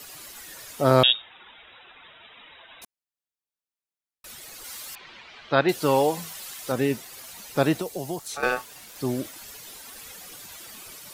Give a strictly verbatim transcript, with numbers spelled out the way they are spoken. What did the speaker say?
Uh, tady to, tady, tady to ovoce, tu